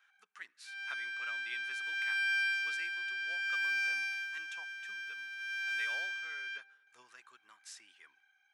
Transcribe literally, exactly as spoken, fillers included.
The prince, having put on the invisible cap, was able to walk among them and talk to them, and they all heard, though they could not see him.